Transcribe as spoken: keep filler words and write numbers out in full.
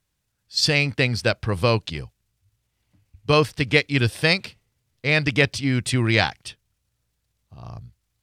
saying things that provoke you, both to get you to think and to get you to react. Um,